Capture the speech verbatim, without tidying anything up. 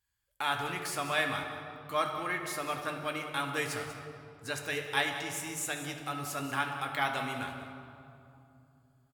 आधुनिक समयमा कर्पोरेट समर्थन पनि आउँदैछ, जस्तै आइटिसी सङ्गीत अनुसन्धान अकादमीमा।